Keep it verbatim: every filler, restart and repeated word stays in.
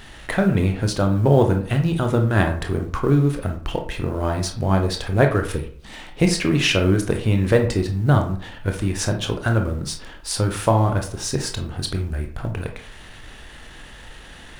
Kony has done more than any other man to improve and popularise wireless telegraphy. History shows that he invented none of the essential elements so far as the system has been made public.